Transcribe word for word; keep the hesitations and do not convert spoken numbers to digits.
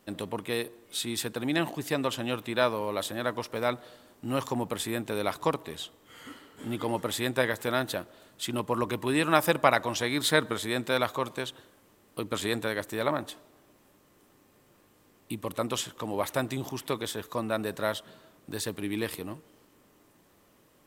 Porque si se termina enjuiciando al señor Tirado o la señora Cospedal, no es como presidente de las Cortes, ni como presidente de Castilla-La Mancha, sino por lo que pudieron hacer para conseguir ser presidente de las Cortes, hoy presidente de Castilla-La Mancha. Y, por tanto, es como bastante injusto que se escondan detrás de ese privilegio, ¿no?